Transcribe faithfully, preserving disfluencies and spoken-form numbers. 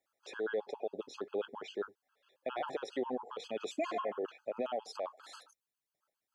material to hold and circulate moisture. And I have to ask you one more question. I just remembered, and now it stops.